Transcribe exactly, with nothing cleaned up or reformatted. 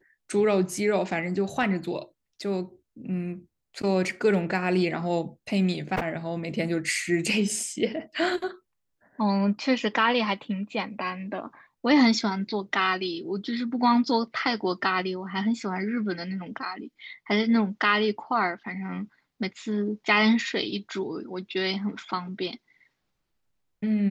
猪肉、鸡肉，反正就换着做，就嗯做各种咖喱，然后配米饭，然后每天就吃这些。嗯，确实咖喱还挺简单的，我也很喜欢做咖喱。我就是不光做泰国咖喱，我还很喜欢日本的那种咖喱，还是那种咖喱块儿，反正每次加点水一煮，我觉得也很方便。嗯，